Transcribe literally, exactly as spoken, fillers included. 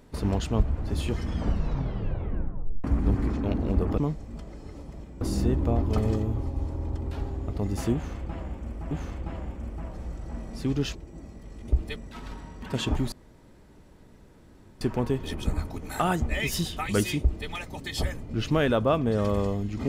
C'est mon chemin, c'est sûr. Donc on, on doit pas passer par... Euh... Attendez, c'est ouf. Ouf. C'est où le chemin? Putain, je sais plus où c'est pointé. J'ai besoin d'un coup de main. Ah, ici. Bah ici. Le chemin est là-bas, mais euh, du coup...